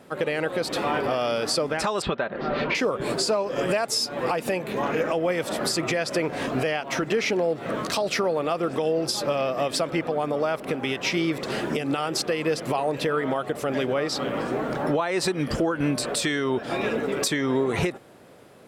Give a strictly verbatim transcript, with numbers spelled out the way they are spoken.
Market anarchist. Uh, so that, Tell us what that is. Sure. So that's, I think, a way of suggesting that traditional cultural and other goals uh, of some people on the left can be achieved in non-statist, voluntary, market-friendly ways. Why is it important to to hit